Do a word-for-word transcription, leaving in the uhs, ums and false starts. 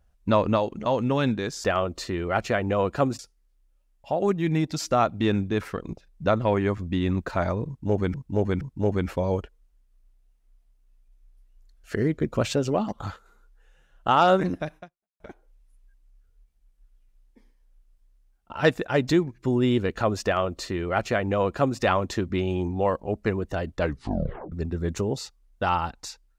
No, no, no, knowing this. Down to, actually, I know it comes. How would you need to start being different than how you've been, Kyle, moving, moving, moving forward? Very good question as well. Um, I th- I do believe it comes down to, actually, I know it comes down to being more open with that diverse individuals that